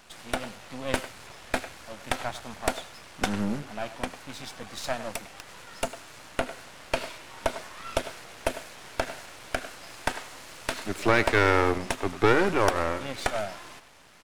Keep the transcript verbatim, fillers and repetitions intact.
even do a of the custom hatch. Mm-hmm. And I can, this is the design of it. It's like a, a bird or a... Yes, uh,